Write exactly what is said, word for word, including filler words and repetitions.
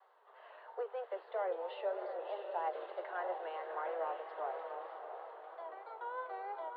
We think this story will show you some insight into the kind of man Marty Roberts was.